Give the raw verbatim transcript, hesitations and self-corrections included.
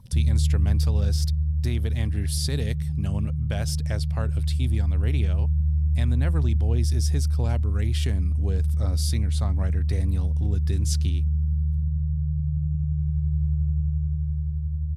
multi-instrumentalist David Andrew Siddick, known best as part of T V on the Radio, and The Neverly Boys is his collaboration with uh, singer-songwriter Daniel Ladinsky.